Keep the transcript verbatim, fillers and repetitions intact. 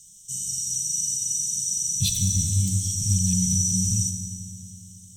Ich grabe ein Loch in den lehmigen Boden.